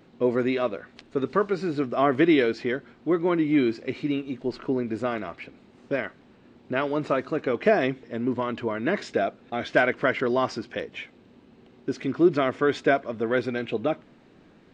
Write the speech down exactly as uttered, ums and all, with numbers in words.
over the other. For the purposes of our videos here, we're going to use a heating equals cooling design option. There. Now once I click OK and move on to our next step, our static pressure losses page. This concludes our first step of the residential duct.